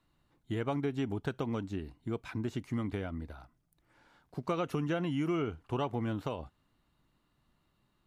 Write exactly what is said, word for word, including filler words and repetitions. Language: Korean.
예방되지 못했던 건지 이거 반드시 규명돼야 합니다. 국가가 존재하는 이유를 돌아보면서